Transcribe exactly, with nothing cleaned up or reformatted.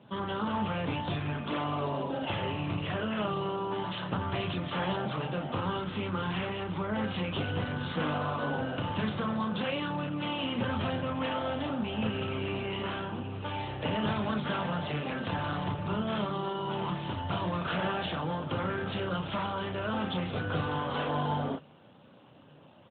I'm ready to go. Hey, hello. I'm making friends with the bugs in my head. We're taking it slow. There's someone playing with me. Gonna find the real enemy. And I want someone to get down below. I won't crash, I won't burn till I find a place to go.